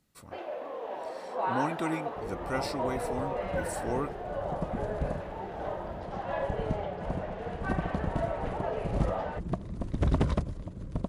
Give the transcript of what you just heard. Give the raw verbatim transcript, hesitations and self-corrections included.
Monitoring the pressure waveform before